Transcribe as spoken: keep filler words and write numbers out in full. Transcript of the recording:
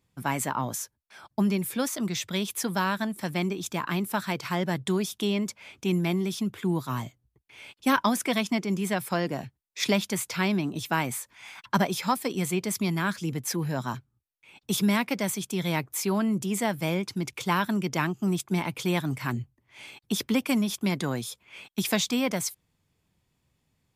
Weise aus. Um den Fluss im Gespräch zu wahren, verwende ich der Einfachheit halber durchgehend den männlichen Plural. Ja, ausgerechnet in dieser Folge. Schlechtes Timing, ich weiß. Aber ich hoffe, ihr seht es mir nach, liebe Zuhörer. Ich merke, dass ich die Reaktionen dieser Welt mit klaren Gedanken nicht mehr erklären kann. Ich blicke nicht mehr durch. Ich verstehe, dass